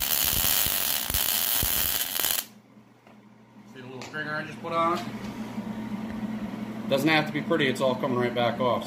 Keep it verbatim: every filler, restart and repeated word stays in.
See the little stringer I just put on? Doesn't have to be pretty, it's all coming right back off.